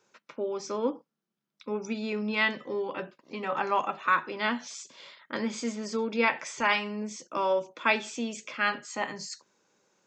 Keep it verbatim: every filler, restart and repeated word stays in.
proposal or reunion, or a, you know, a lot of happiness. And this is the zodiac signs of Pisces, Cancer and Scorpio.